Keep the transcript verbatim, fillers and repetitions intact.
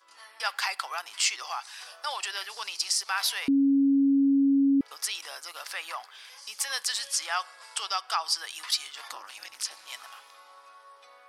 要开口让你去的话，那我觉得如果你已经十八岁，有自己的这个费用，你真的就是只要做到告知的义务，其实就够了，因为你成年了嘛。